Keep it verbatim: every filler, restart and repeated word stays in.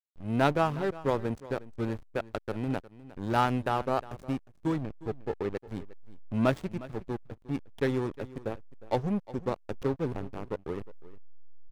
ꯅꯥꯒꯥꯍꯔ ꯄ꯭ꯔꯣꯚꯤꯟꯁꯇ ꯄꯨꯂꯤꯁꯇ ꯑꯀꯛꯅꯅ ꯂꯥꯟ ꯗꯥꯕ ꯑꯁꯤ ꯇꯣꯏꯅ ꯊꯣꯛꯄ ꯑꯣꯏꯔꯛꯂꯤ꯫ ꯃꯁꯤꯒꯤ ꯊꯧꯗꯣꯛ ꯑꯁꯤ ꯆꯌꯣꯜ ꯑꯁꯤꯗ ꯑꯍꯨꯝꯁꯨꯕ ꯑꯆꯧꯕ ꯂꯥꯟꯗꯥꯕ ꯑꯣꯏꯔꯦ꯫